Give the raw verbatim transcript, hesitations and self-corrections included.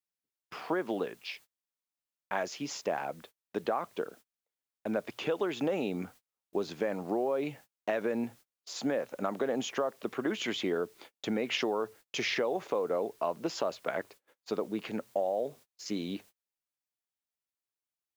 privilege as he stabbed the doctor, and that the killer's name was Van Roy Evan Smith. And I'm going to instruct the producers here to make sure to show a photo of the suspect so that we can all see